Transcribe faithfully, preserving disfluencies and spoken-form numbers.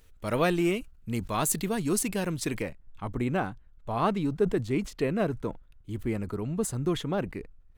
பரவாயில்லயே, நீ பாசிட்டிவா யோசிக்க ஆரம்பிச்சிருக்க, அப்படின்னா பாதி யுத்தத்த ஜெயிச்சிட்டேன்னு அர்த்தம். இப்ப எனக்கு ரொம்ப சந்தோஷமா இருக்கு.